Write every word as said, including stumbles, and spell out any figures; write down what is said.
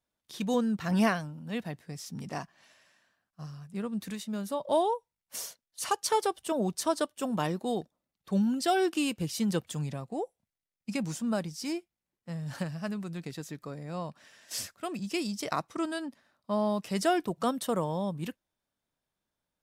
기본 방향을 발표했습니다. 아, 여러분 들으시면서 어? 사 차 접종, 오 차 접종 말고 동절기 백신 접종이라고? 이게 무슨 말이지? 하는 분들 계셨을 거예요. 그럼 이게 이제 앞으로는 어, 계절 독감처럼 이렇게